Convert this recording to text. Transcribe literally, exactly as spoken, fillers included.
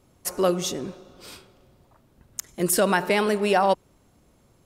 explosion. And so my family, we all